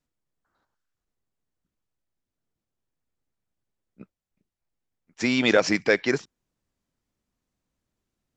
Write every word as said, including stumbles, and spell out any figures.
Sí, mira, si te quieres,